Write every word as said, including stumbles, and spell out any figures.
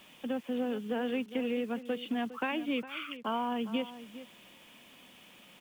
За жителей Восточной Абхазии. А если